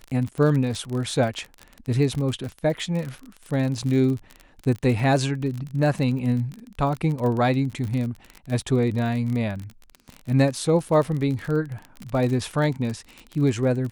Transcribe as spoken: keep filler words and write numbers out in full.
and firmness were such that his most affectionate friends knew that they hazarded nothing in talking or writing to him as to a dying man, and that so far from being hurt by this frankness, he was rather